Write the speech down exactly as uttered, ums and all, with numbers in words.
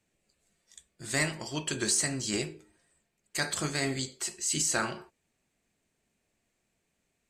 vingt route de Saint-Dié, quatre-vingt-huit, six cents